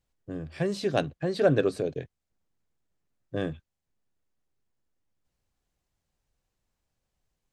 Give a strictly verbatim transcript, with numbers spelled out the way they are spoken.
응, 한 시간, 한 시간 내로 써야 돼. 응,